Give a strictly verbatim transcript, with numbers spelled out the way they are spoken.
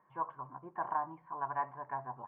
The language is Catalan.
Jocs del Mediterrani celebrats a Casablanca.